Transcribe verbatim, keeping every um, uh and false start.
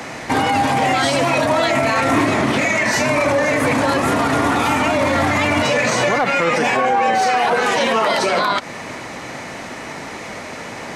What a perfect